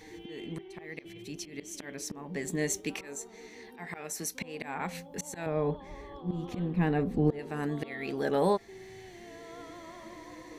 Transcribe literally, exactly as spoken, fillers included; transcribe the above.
retired at fifty-two to start a small business because our house was paid off, so we can kind of live on very little.